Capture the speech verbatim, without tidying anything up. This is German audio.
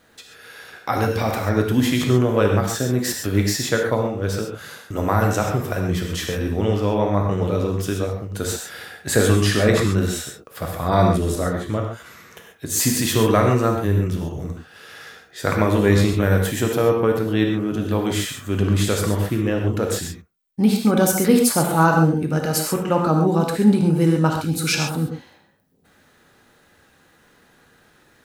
Alle paar Tage dusche ich nur noch, weil du machst ja nichts, bewegst dich ja kaum, weißt du. Normalen Sachen fallen mir schon schwer, die Wohnung sauber machen oder sonstige Sachen. Das ist ja so ein schleichendes Verfahren, so sage ich mal. Jetzt zieht sich so langsam hin, so. Und ich sag mal so, wenn ich nicht mit einer Psychotherapeutin reden würde, glaube ich, würde mich das noch viel mehr runterziehen. Nicht nur das Gerichtsverfahren, über das Footlocker Murat kündigen will, macht ihm zu schaffen.